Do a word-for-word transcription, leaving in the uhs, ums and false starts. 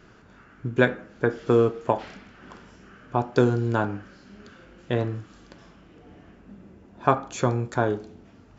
Black Pepper Pork Butter Naan and Har Cheong Gai